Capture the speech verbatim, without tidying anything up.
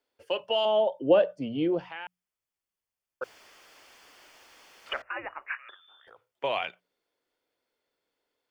football. What do you have? But